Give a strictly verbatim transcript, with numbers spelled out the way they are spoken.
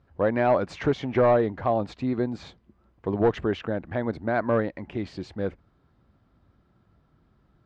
Right now, it's Tristan Jarry and Colin Stevens for the Wilkes-Barre Scranton Penguins, Matt Murray and Casey Smith